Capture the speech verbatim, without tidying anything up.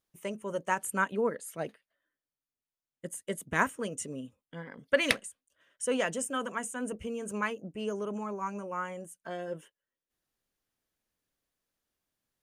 Thankful that that's not yours. Like, it's it's baffling to me. Um, but anyways, so yeah, just know that my son's opinions might be a little more along the lines of